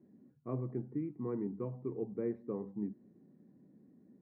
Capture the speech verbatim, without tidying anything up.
Haw ik in tiid mei myn dochter op bystannnsniveau.